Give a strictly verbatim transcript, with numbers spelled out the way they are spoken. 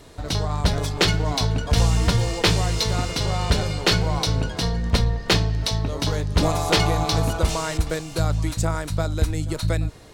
Not a problem, no problem. A body for a price, not a problem, no problem. The red once again, Mister Mindbender, three-time felony offender.